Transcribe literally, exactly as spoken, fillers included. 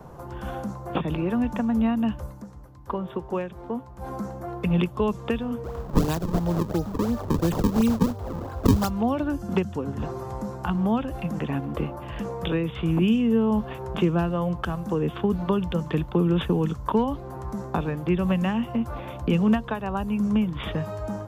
Salieron esta mañana con su cuerpo en helicóptero, llegaron a Mulucucú, recibido un amor de pueblo, amor en grande, recibido, llevado a un campo de fútbol donde el pueblo se volcó a rendir homenaje y en una caravana inmensa